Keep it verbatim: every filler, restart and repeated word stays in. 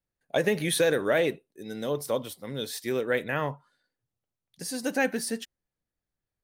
I think you said it right in the notes. I'll just, I'm going to steal it right now. This is the type of situation